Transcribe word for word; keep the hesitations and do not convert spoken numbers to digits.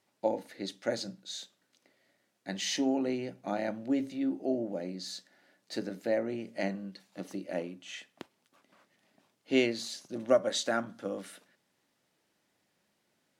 of his presence. And surely I am with you always to the very end of the age. Here's the rubber stamp of